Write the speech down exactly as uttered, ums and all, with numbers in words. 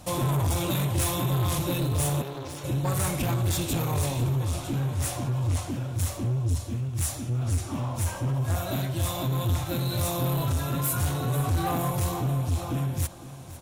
بازم کم میشه چرا